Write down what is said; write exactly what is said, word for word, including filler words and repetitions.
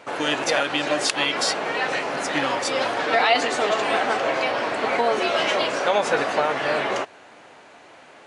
Liquid, it's got to be in both snakes. You know, so. Their eyes are so much different, huh? The almost has a clown head.